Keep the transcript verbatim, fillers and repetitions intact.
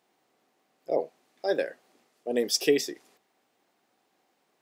Oh, hi there. My name's Casey.